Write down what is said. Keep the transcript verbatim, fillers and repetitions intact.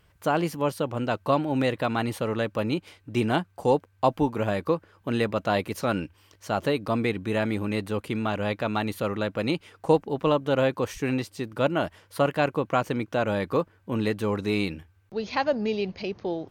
चालीस वर्षभन्दा कम उमेरका मानिसहरूलाई पनि दिन खोप अपुग रहेको उनले बताएकी छन्। साथै गम्भीर बिरामी हुने जोखिममा रहेका मानिसहरूलाई पनि खोप उपलब्ध रहेको सुनिश्चित गर्न सरकारको प्राथमिकता रहेको उनले जोड दिइन्। We have a million people